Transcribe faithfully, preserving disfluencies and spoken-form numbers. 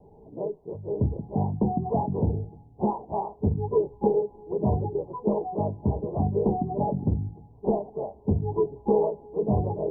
Make your favorite rap, crackle, pop, pop, this is, with all the different shows, let's handle our business. Let's, let's, with the story, with all the